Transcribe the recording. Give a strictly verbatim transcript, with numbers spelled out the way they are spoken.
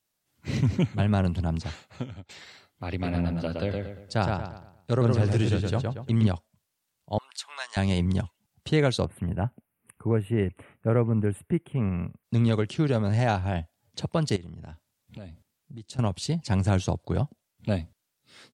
말 많은 두 남자. 말이 많은 남자들. 자, 자 여러분 잘 들으셨죠? 들으셨죠? 입력. 엄청난 양의 입력. 피해갈 수 없습니다. 그것이 여러분들 스피킹 능력을 키우려면 해야 할 첫 번째 일입니다. 네. 미천 없이 장사할 수 없고요. 네.